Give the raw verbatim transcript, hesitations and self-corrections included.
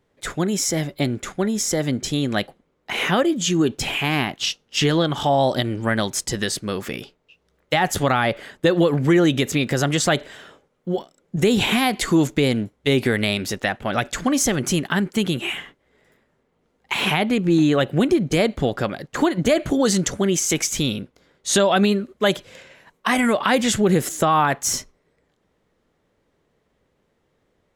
twenty-seven in twenty seventeen, like, how did you attach Gyllenhaal and Reynolds to this movie? That's what I, that what really gets me, because I'm just like, wh- they had to have been bigger names at that point. Like twenty seventeen, I'm thinking, had to be, like, when did Deadpool come out? Tw- Deadpool was in twenty sixteen. So, I mean, like, I don't know, I just would have thought,